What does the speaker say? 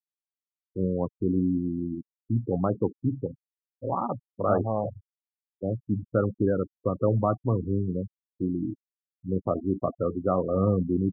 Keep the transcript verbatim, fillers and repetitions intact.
com aquele Keaton, Michael Keaton, lá atrás, uhum. né, que disseram que ele era até um Batman ruim, né, que nem fazia o papel de galã, bonito